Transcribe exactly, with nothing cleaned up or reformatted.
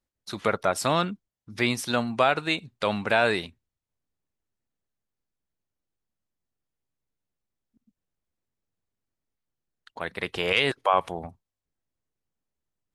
Supertazón, Vince Lombardi, Tom Brady. ¿Cuál cree que es, papu?